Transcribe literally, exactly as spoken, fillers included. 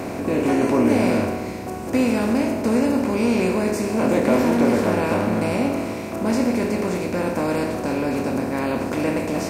Δεν πήγε πολύ, ναι. ναι. Πήγαμε, το είδαμε πολύ λίγο, έτσι λίγο. δέκα λεπτά. Ναι. Μας είπε και ο τύπος εκεί πέρα τα ωραία του τα λόγια, τα μεγάλα που λένε κλασικά.